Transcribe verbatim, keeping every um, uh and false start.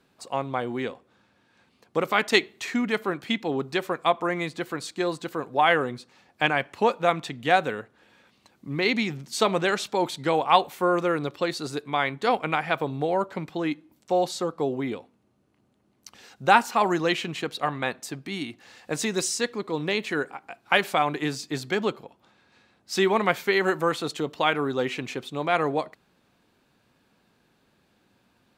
on my wheel. But if I take two different people with different upbringings, different skills, different wirings, and I put them together, maybe some of their spokes go out further in the places that mine don't, and I have a more complete full circle wheel. That's how relationships are meant to be. And see, the cyclical nature I found is, is biblical. See, one of my favorite verses to apply to relationships, no matter what